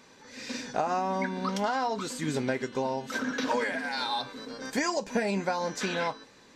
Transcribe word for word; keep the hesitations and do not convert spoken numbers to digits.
Um, I'll just use a Mega Glove. Oh yeah! Feel the pain, Valentina!